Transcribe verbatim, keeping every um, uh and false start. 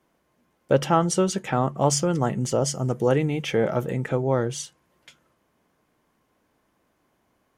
Betanzos's account also enlightens us on the bloody nature of Inca wars.